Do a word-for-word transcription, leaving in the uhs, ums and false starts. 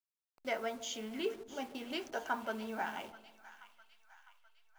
that when she leave when he leave the company right